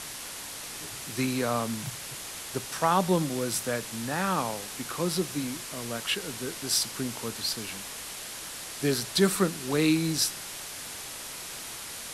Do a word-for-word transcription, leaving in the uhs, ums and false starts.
The um, the problem was that now, because of the election, the, the Supreme Court decision, there's different ways